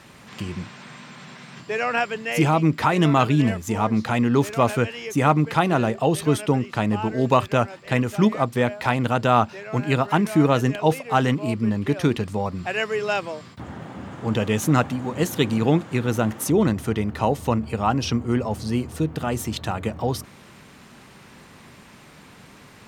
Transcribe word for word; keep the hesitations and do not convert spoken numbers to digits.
geben. Sie haben keine Marine, sie haben keine Luftwaffe, sie haben keinerlei Ausrüstung, keine Beobachter, keine Flugabwehr, kein Radar und ihre Anführer sind auf allen Ebenen getötet worden. Unterdessen hat die U S-Regierung ihre Sanktionen für den Kauf von iranischem Öl auf See für dreißig Tage ausgesetzt.